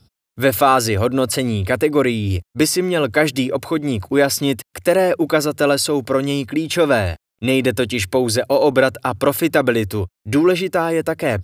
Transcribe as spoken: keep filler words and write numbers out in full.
Ve fázi hodnocení kategorií by si měl každý obchodník ujasnit, které ukazatele jsou pro něj klíčové. Nejde totiž pouze o obrat a profitabilitu, důležitá je také